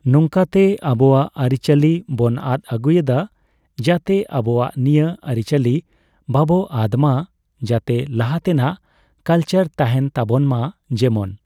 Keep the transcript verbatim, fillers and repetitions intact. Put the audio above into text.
ᱱᱚᱝᱠᱟᱛᱮ ᱟᱵᱚᱣᱟᱜ ᱟᱹᱨᱤᱪᱟᱹᱞᱤ ᱵᱚᱱ ᱟᱫ ᱟᱹᱜᱩᱭᱮᱫᱟ ᱾ᱡᱟᱛᱮ ᱟᱵᱚᱣᱟᱜ ᱱᱤᱭᱟᱹ ᱟᱹᱨᱤᱪᱟᱹᱞᱤ ᱵᱟᱵᱚ ᱟᱫᱽ ᱢᱟ, ᱡᱟᱛᱮ ᱞᱟᱦᱟ ᱛᱮᱱᱟᱜ ᱠᱟᱞᱪᱟᱨ ᱛᱟᱦᱮᱱ ᱛᱟᱵᱚᱱ ᱢᱟ ᱾ᱡᱮᱢᱚᱱ